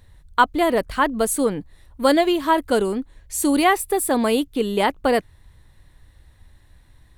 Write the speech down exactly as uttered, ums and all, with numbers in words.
आपल्या रथात बसून वनविहार करून सूर्यास्तसमयी किल्ल्यात परत.